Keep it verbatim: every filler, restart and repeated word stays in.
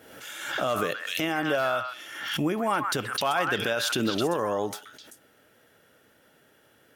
of it. And uh, we want to buy the best in the world.